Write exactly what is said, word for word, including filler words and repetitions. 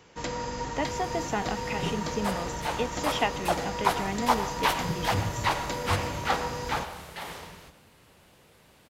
That's not the sound of crashing cymbals, it's the shattering of the journalistic ambitions.